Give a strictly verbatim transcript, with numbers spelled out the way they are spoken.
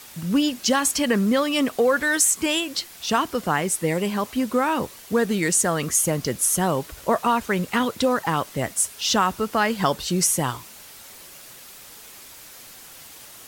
We just hit a million orders stage. Shopify's there to help you grow. Whether you're selling scented soap or offering outdoor outfits, Shopify helps you sell.